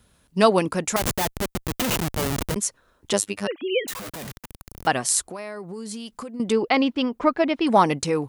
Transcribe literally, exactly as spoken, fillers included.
No one could trust that magician, for instance, just because he is crooked. But a square woozy couldn't do anything crooked if he wanted to.